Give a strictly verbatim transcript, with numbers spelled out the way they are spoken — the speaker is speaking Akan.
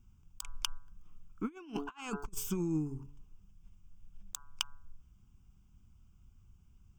Rimu ayɛ kusuu.